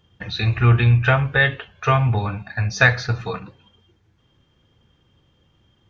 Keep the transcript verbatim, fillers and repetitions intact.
including trumpet, trombone, and saxophone.